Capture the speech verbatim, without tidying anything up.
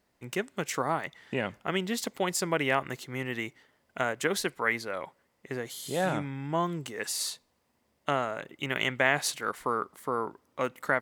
and give them a try. Yeah. I mean, just to point somebody out in the community, uh, Joseph Brazo is a yeah. humongous, uh, you know, ambassador for, for a craft